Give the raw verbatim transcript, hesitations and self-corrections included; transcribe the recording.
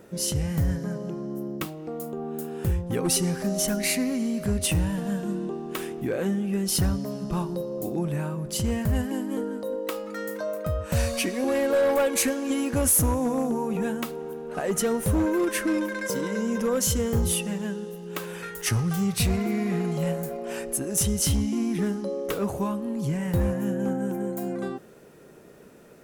线，有些很像是一个圈，冤冤相报不了结，只为了完成一个夙愿，还将付出几多鲜血，忠义直言，自欺欺人的谎言。